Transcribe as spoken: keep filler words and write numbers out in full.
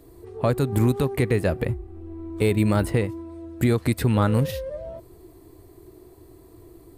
হয়তো দ্রুত কেটে যাবে। এরই মাঝে প্রিয় কিছু মানুষ